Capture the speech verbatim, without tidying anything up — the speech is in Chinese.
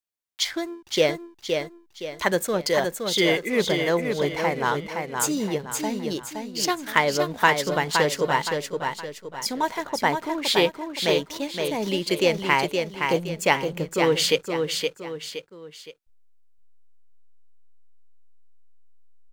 春天，它的作者是日本的武卫太郎，季影翻译，上海文化出版社出版。熊猫太后摆故事，每天在励志电台跟你讲一个故事。